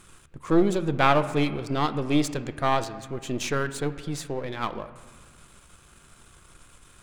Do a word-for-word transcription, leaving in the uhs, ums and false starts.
The cruise of the battle fleet was not the least of the causes which ensured so peaceful an outlook.